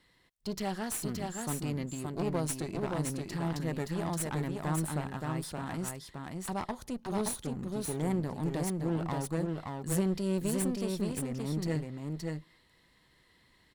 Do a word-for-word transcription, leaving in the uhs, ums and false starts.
Die Terrassen, die Terrassen, von denen die von oberste denen die über eine Metalltreppe wie aus einem Dampfer erreichbar ist, aber auch die Brüstung, die Gelände und das Bullauge sind die wesentlichen Elemente,